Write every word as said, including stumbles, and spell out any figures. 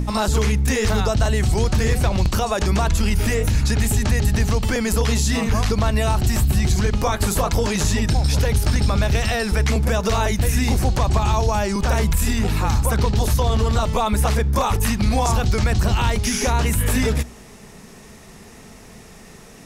La majorité, je me dois d'aller voter, faire mon travail de maturité. J'ai décidé d'y développer mes origines de manière artistique, je voulais pas que ce soit trop rigide. Je t'explique, ma mère et elle va être mon père de Haïti. Faut papa Hawaï ou Tahiti. cinquante pour cent non là-bas, mais ça fait partie de moi. Je rêve de mettre un high kick charistique.